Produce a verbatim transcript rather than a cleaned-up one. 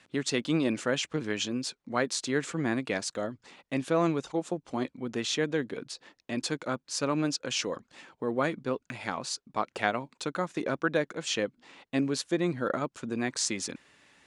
You're taking in fresh provisions. White steered for Madagascar, and fell in with Hopeful Point, where they shared their goods, and took up settlements ashore, where White built a house, bought cattle, took off the upper deck of ship, and was fitting her up for the next season.